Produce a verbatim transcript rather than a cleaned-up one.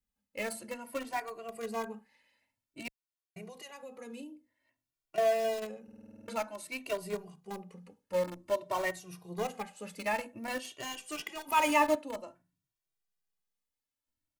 É garrafões de água, garrafões de água. E eu vou ter água para mim. Uh, lá consegui que eles iam repondo por, por, pondo paletes nos corredores para as pessoas tirarem, mas as pessoas queriam levar a água toda.